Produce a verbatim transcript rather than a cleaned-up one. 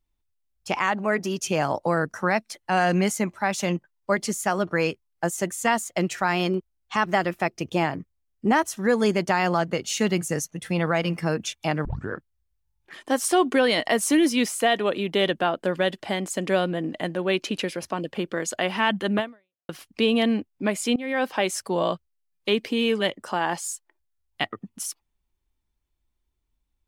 to add more detail or correct a misimpression or to celebrate a success and try and have that effect again. And that's really the dialogue that should exist between a writing coach and a writer. That's so brilliant. As soon as you said what you did about the red pen syndrome and, and the way teachers respond to papers, I had the memory of being in my senior year of high school, A P Lit class,